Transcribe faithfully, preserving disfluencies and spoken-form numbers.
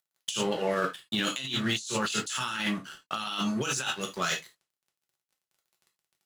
or, you know, any resource or time, um, what does that look like?